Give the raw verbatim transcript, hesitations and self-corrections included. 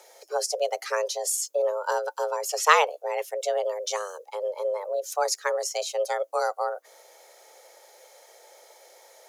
supposed to be the conscious, you know, of, of our society, right? If we're doing our job, and, and that we force conversations or, or, or